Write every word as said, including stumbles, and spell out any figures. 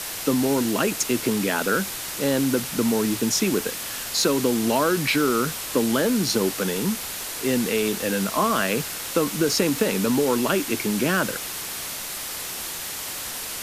the more light it can gather, and the, the more you can see with it. So the larger the lens opening in, a, in an eye, the, the same thing, the more light it can gather.